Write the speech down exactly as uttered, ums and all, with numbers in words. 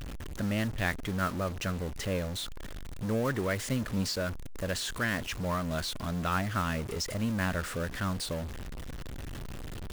The Man-Pack do not love jungled tales, nor do I think, Misa, that a scratch more or less on thy hide is any matter for a council.